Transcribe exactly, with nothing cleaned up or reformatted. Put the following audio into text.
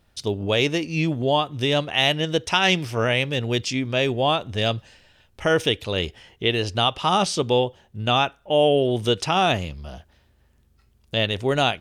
the way that you want them and in the time frame in which you may want them perfectly. It is not possible, not all the time. And if we're not